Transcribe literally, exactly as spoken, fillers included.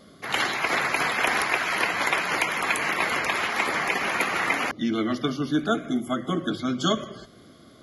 I la nostra societat té un factor que és el joc,